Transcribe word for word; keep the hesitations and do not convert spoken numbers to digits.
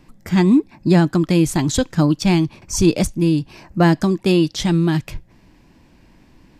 Khánh do công ty sản xuất khẩu trang xê ét đê và công ty Trademark.